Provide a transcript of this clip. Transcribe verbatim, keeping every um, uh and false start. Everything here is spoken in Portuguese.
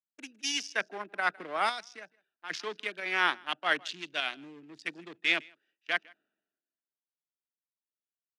preguiça contra a Croácia, achou que ia ganhar a partida no, no segundo tempo, já que